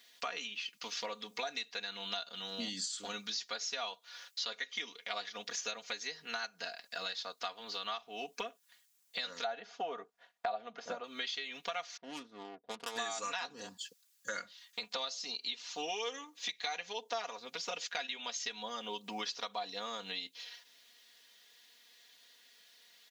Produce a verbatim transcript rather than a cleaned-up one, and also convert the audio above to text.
país, por fora do planeta, né? Num, num Isso. ônibus espacial. Só que aquilo, elas não precisaram fazer nada. Elas só estavam usando a roupa, entraram é. e foram. Elas não precisaram é. mexer em um parafuso, controlar Exatamente. nada. É. Então, assim, e foram, ficaram e voltaram. Elas não precisaram ficar ali uma semana ou duas trabalhando e...